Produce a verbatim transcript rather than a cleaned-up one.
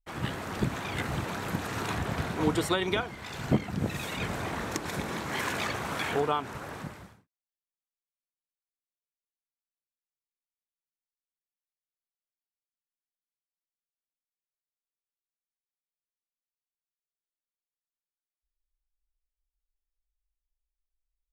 And we'll just let him go. All done.